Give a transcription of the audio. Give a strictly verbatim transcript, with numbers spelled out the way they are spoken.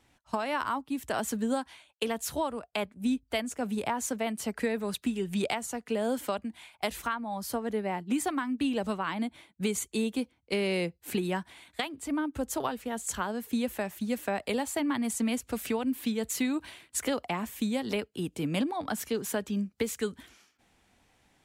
højere afgifter osv.? Eller tror du, at vi danskere, vi er så vant til at køre i vores bil, vi er så glade for den, at fremover så vil det være lige så mange biler på vejene, hvis ikke øh, flere? Ring til mig på tooghalvfjerds tredive fireogfyrre fireogfyrre, eller send mig en sms på fjorten fireogtyve. Skriv R fire, lav et mellemrum og skriv så din besked.